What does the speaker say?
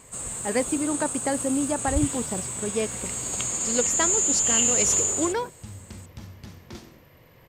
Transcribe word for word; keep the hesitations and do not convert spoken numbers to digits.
al recibir un capital semilla para impulsar su proyecto. Entonces, lo que estamos buscando es que, uno,